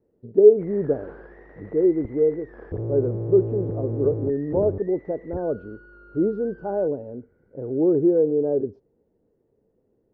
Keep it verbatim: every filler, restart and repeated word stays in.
Dave Eubank. And Dave is with us by the virtues of remarkable technology. He's in Thailand, and we're here in the United States.